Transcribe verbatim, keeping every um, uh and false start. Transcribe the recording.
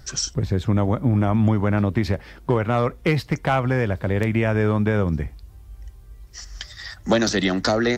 Pues es una, una muy buena noticia. Gobernador, ¿este cable de La Calera iría de dónde a dónde? Bueno, sería un cable